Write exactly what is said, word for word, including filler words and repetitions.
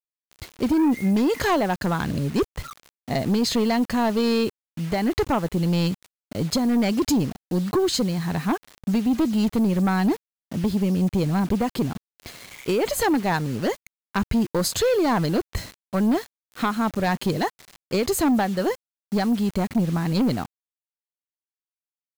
ඉතින් මේ කාලවකවානුවේදීත් මේ ශ්‍රී ලංකාවේ දැනට පවතින මේ ජන නැගිටීම උද්ඝෝෂණය හරහා විවිධ ගීත නිර්මාණ බිහි වෙමින් තියෙනවා අපි දකිනවා. ඒට සමගාමීව අපි ඕස්ට්‍රේලියාවෙනුත් ඔන්න හාහා පුරා කියලා ඒට සම්බන්ධව යම් ගීතයක් නිර්මාණය වෙනවා.